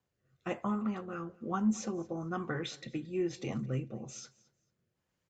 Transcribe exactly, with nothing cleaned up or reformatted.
I only allow one-syllable numbers to be used in labels.